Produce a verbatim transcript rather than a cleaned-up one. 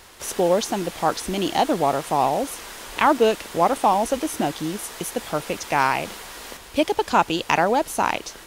explore some of the park's many other waterfalls, our book, Waterfalls of the Smokies, is the perfect guide. Pick up a copy at our website.